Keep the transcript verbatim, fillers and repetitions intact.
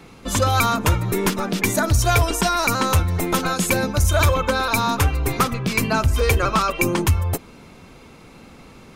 Sa Samsra usa ana Samsra wada mami bina fe na mabu